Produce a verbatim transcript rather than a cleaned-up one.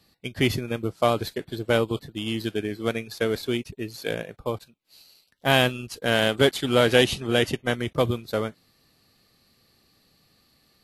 increasing the number of file descriptors available to the user that is running SOA Suite is uh, important. And uh, virtualization related memory problems, I won't